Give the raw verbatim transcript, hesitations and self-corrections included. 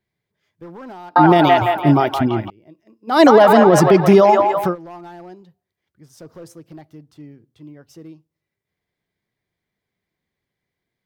There were not many in my community. nine eleven was a big deal for Long Island because it's so closely connected to, to New York City.